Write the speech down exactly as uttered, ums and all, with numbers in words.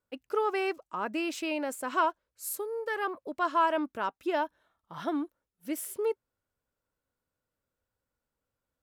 Microwave आदेशेन सह सुन्दरम् उपहारं प्राप्य अहं विस्मितः।